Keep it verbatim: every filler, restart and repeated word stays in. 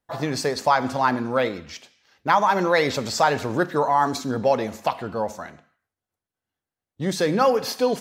continue to say it's five until I'm enraged. Now that I'm enraged, I've decided to rip your arms from your body and fuck your girlfriend. You say, no, it's still